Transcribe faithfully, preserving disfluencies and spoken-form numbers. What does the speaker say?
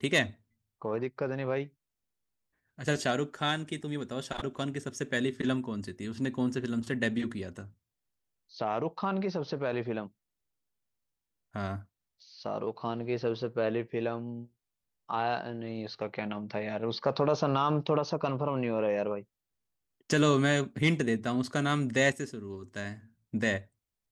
ठीक है। कोई दिक्कत नहीं भाई। अच्छा, शाहरुख खान की तुम ये बताओ, शाहरुख खान की सबसे पहली फिल्म कौन सी थी, उसने कौन सी फिल्म से डेब्यू किया था? शाहरुख खान की सबसे पहली फिल्म। हाँ। शाहरुख खान की सबसे पहली फिल्म। आया नहीं, उसका क्या नाम था यार, उसका थोड़ा सा नाम थोड़ा सा कंफर्म नहीं हो रहा यार भाई। चलो मैं हिंट देता हूँ, उसका नाम दे से शुरू होता है। दे।